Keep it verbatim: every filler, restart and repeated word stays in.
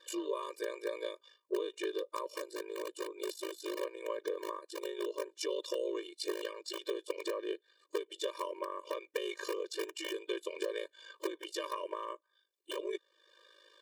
住啊，这样这样这样，我也觉得啊，换成你会做，你是不是换另外一个人嘛？今天如果换九头里前洋基队总教练会比较好吗？换贝克前巨人队总教练会比较好吗？永远